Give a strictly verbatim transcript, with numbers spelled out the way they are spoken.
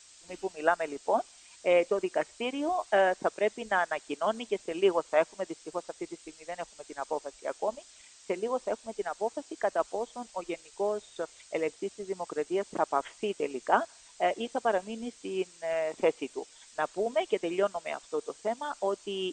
που μιλάμε λοιπόν, ε, το δικαστήριο ε, θα πρέπει να ανακοινώνει και σε λίγο θα έχουμε, δυστυχώς αυτή τη στιγμή δεν έχουμε την απόφαση ακόμη, σε λίγο θα έχουμε την απόφαση κατά πόσον ο Γενικός Ελεγκτής της Δημοκρατίας θα παυθεί τελικά ε, ή θα παραμείνει στην ε, θέση του. Να πούμε, και τελειώνω με αυτό το θέμα, ότι